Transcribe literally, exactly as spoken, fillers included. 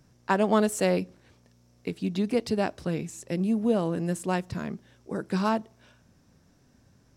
I don't want to say, if you do get to that place, and you will in this lifetime, where God